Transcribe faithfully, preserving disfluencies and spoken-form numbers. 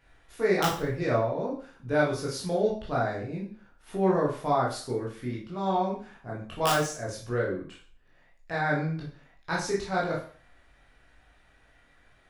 Way up a hill, there was a small plain, four or five score feet long and twice as broad. And as it had a